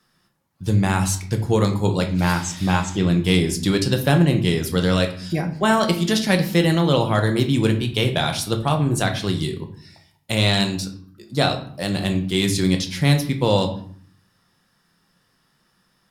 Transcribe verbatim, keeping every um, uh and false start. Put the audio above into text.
the mask, the quote unquote like mask masculine gaze, do it to the feminine gaze where they're like, yeah. well, if you just tried to fit in a little harder, maybe you wouldn't be gay bashed. So the problem is actually you. And yeah, and, and gays doing it to trans people.